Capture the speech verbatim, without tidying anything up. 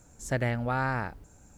แสดงว่า